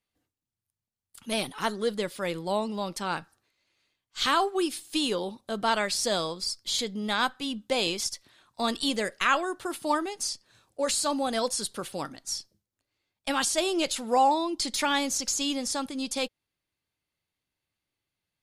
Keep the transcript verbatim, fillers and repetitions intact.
Man, I lived there for a long, long time. How we feel about ourselves should not be based on either our performance or someone else's performance. Am I saying it's wrong to try and succeed in something you take?